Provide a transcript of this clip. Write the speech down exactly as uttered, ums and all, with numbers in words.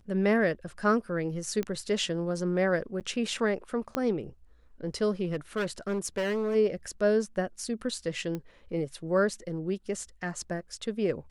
The merit of conquering his superstition was a merit which he shrank from claiming, until he had first unsparingly exposed that superstition in its worst and weakest aspects to view.